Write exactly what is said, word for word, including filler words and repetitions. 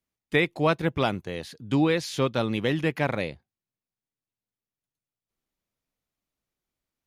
Té quatre plantes, dues sota el nivell de carrer.